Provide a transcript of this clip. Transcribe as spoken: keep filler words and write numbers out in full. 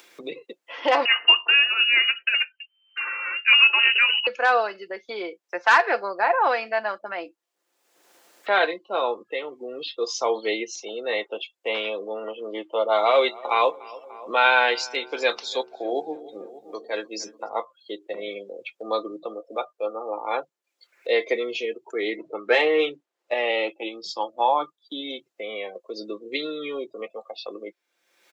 E pra onde daqui? Você sabe algum lugar ou ainda não também? Cara, então, tem alguns que eu salvei, assim, né? Então, tipo, tem alguns no litoral e tal. Mas tem, por exemplo, Socorro, que eu quero visitar, porque tem, tipo, uma gruta muito bacana lá. É, quero ir em Engenheiro Coelho também. É, quero ir em São Roque, que tem a coisa do vinho, e também tem um castelo meio